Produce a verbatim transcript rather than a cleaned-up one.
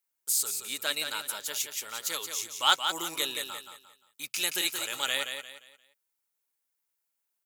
संगीत आनी नाचाच्या शिक्षणाचे अजिबात पडून गेल्ले ना. इतलें तरी खरें मरे.